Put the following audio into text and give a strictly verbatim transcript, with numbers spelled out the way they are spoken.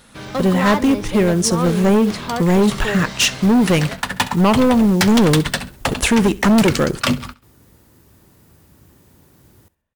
but it had the appearance of a vague grey patch moving, not along the road, but through the undergrowth.